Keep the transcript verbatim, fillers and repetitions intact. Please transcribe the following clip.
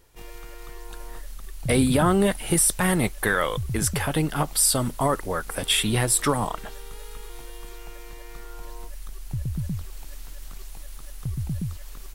A young Hispanic girl is cutting up some artwork that she has drawn.